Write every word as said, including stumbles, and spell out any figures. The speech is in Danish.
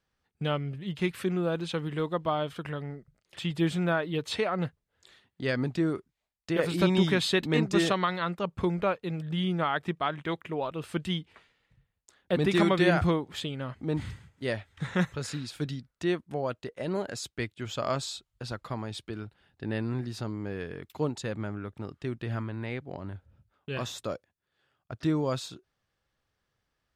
Nå, men I kan ikke finde ud af det, så vi lukker bare efter klokken ti. Det er jo sådan der irriterende. Ja, men det er jo... Det jeg forstår, enig, du kan sætte ind det... på så mange andre punkter, end lige nøjagtigt bare lukke lortet, fordi at det, det kommer vi der... ind på senere. Men ja, præcis. Fordi det, hvor det andet aspekt jo så også altså, kommer i spil, den anden ligesom, øh, grund til, at man vil lukke ned, det er jo det her med naboerne ja. og støj. Og det er jo også...